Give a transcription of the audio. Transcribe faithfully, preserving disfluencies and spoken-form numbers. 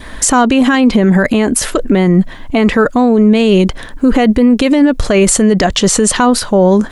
saw behind him her aunt's footman and her own maid, who had been given a place in the Duchess's household.